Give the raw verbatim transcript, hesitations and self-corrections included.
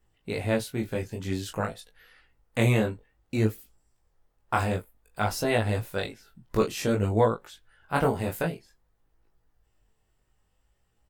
It has to be faith in Jesus Christ. And if I have, I say I have faith, but show no works, I don't have faith.